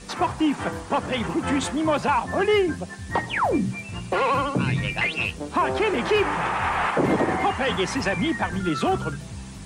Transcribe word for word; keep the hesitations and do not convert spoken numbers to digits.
Sportif, Popeye, Brutus, Mimosa, Olive. Ah, j'ai gagné. Ah, quelle équipe! Popeye et ses amis parmi les autres